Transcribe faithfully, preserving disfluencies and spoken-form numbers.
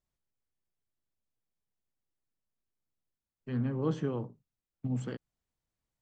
¿Qué negocio? No sé.